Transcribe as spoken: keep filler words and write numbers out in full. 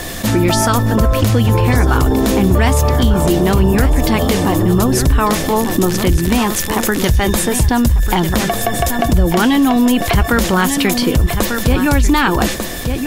for yourself and the people you care about, and rest easy knowing you're protected by the most powerful, most advanced Pepper defense system ever. The one and only Pepper Blaster two. Get yours now at